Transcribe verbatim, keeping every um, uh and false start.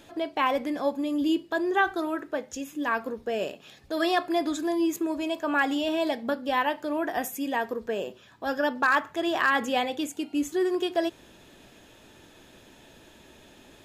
अपने पहले दिन ओपनिंग ली पंद्रह करोड़ पच्चीस लाख रुपए। तो वहीं अपने दूसरे दिन इस मूवी ने कमा लिए हैं लगभग ग्यारह करोड़ अस्सी लाख रुपए। और अगर आप बात करें आज यानी कि इसके तीसरे दिन के कलेक्शन